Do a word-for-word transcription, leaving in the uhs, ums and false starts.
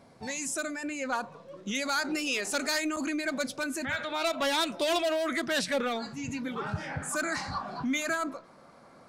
नहीं सर, मैंने ये बात ये बात नहीं है। सरकारी नौकरी मेरा बचपन से, मैं तुम्हारा बयान तोड़ मरोड़ के पेश कर रहा हूँ। जी जी बिल्कुल सर, मेरा